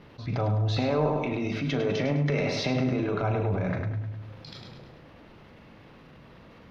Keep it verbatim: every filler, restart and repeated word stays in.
Ospita un museo e l'edificio adiacente è sede del locale governo.